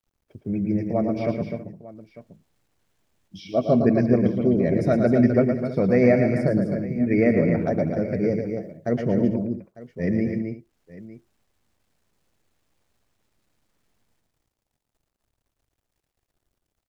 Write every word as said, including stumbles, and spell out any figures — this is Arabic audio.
ثلاثمية جنيه طبعا ده مش رقم، مش رقم بالنسبه للدكتور. يعني مثلا ده بالنسبه لك في السعوديه يعني مثلا اتنين ريال ولا حاجه ولا ثلاثة ريال، حاجه مش موجوده. فاهمني؟